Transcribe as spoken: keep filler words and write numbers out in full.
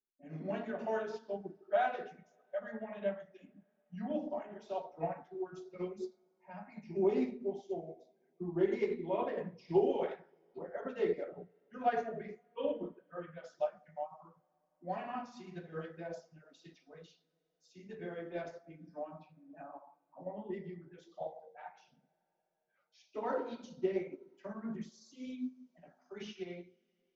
And when your heart is filled with gratitude for everyone and everything, you will find yourself drawn towards those happy, joyful souls who radiate love and joy wherever they go. Your life will be filled with the very best life can offer. Why not see the very best in every situation? See the very best being drawn to you now. I want to leave you with this call to action. Start each day determined to see and appreciate